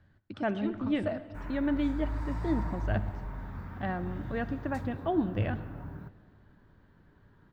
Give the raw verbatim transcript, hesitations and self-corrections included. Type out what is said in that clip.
Vilket kul koncept. Ja, men det är ett jättefint koncept. Um, och jag tyckte verkligen om det.